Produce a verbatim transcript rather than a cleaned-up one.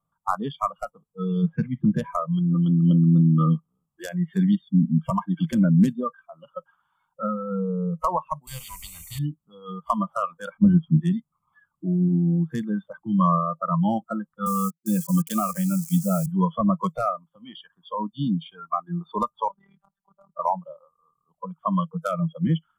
علاش؟ على خاطر السيرفيس نتاعها من من من من يعني سيرفيس سامحني في الكلمه ميديوكر على الاخر. توا حبوا يرجعوا بينا الكل. فما صار البارح مجلس مديري وسيد رئيس الحكومه طرامون قال لك فما كان أربعين ألف فيزا اللي هو فما كوتا ما فماش يا اخي سعوديين يعني السلطات السعوديه العمره يقول لك فما كوتا ما فماش